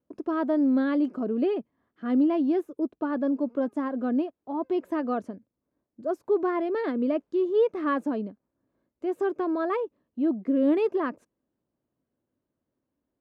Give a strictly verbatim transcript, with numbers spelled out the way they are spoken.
उत्पादन मालिकहरूले हामीलाई यस उत्पादनको प्रचार गर्ने अपेक्षा गर्छन् जसको बारेमा हामीलाई केही थाहा छैन, त्यसर्थ मलाई यो घृणित लाग्छ।